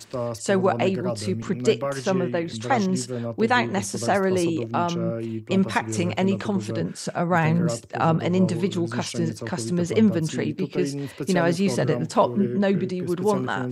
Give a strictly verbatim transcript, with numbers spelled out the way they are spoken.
So we're able to predict some of those trends without necessarily um, impacting any confidence around um, an individual customer's, customer's inventory, because, you know, as you said at the top, nobody would want that.